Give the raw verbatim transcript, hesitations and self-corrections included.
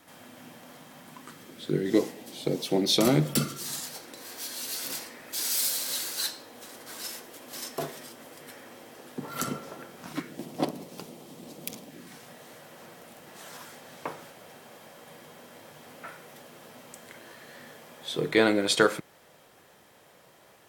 So there you go. So that's one side. So again, I'm going to start from